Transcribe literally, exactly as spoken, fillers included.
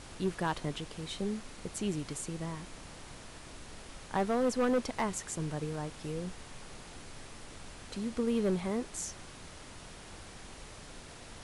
You've got an education, it's easy to see that. I've always wanted to ask somebody like you, do you believe in hence?